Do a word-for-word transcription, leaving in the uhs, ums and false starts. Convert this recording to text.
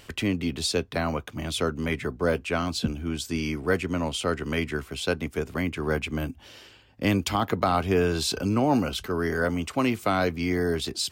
opportunity to sit down with Command Sergeant Major Brett Johnson, who's the Regimental Sergeant Major for seventy-fifth Ranger Regiment, and talk about his enormous career. I mean, twenty-five years. It's